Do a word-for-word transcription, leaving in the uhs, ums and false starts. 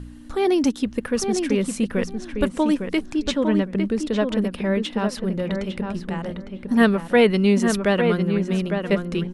Planning to keep the Christmas tree a secret, but fully fifty children have been boosted up to the carriage house window to take a peep at it. And I'm afraid the news is spread among the remaining fifty.